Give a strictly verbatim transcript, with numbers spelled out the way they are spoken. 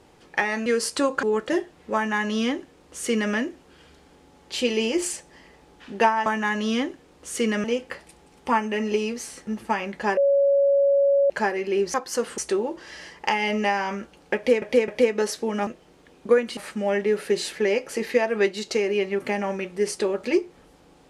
and use two water, one onion, cinnamon, chilies, garlic, one onion, cinnamon, pandan leaves, and fine curry, curry leaves, cups of stew, and um, a ta ta tablespoon of going to Maldive fish flakes. If you are a vegetarian, you can omit this totally.